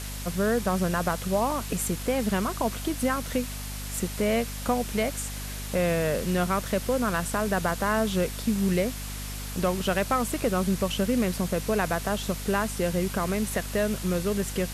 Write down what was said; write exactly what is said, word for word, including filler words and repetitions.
dans un abattoir et c'était vraiment compliqué d'y entrer. C'était complexe. Euh, ne rentrait pas dans la salle d'abattage qu'il voulait. Donc, j'aurais pensé que dans une porcherie, même si on ne fait pas l'abattage sur place, il y aurait eu quand même certaines mesures de sécurité